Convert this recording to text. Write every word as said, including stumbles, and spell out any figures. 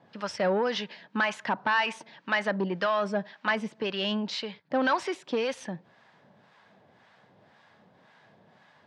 que você é hoje, mais capaz, mais habilidosa, mais experiente. Então não se esqueça.